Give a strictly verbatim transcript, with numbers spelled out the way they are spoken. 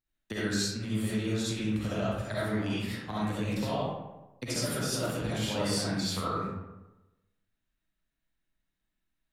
There's new videos being put up every week on the link except for the stuff that eventually sends for